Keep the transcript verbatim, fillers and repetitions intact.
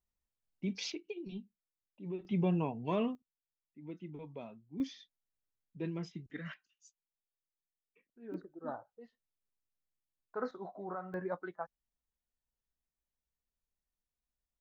Dipsik ini tiba-tiba nongol, tiba-tiba bagus, dan masih gratis. Itu masih gratis. Terus ukuran dari aplikasi